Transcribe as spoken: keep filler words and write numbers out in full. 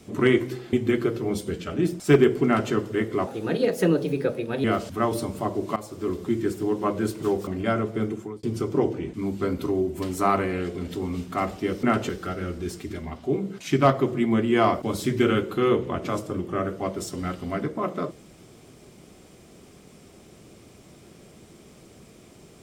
Proiect de către un specialist, se depune acel proiect la primărie, se notifică primăria. Vreau să-mi fac o casă de locuit, este vorba despre o familiară pentru folosință proprie, nu pentru vânzare într-un cartier acel care îl deschidem acum. Și dacă primăria consideră că această lucrare poate să meargă mai departe,